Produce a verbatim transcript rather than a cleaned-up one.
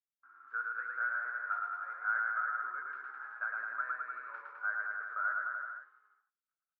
Just like that, I, I add fat to it, and that is my way of adding the fat.